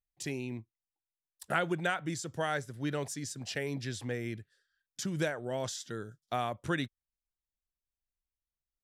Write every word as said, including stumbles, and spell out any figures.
team. I would not be surprised if we don't see some changes made to that roster uh, pretty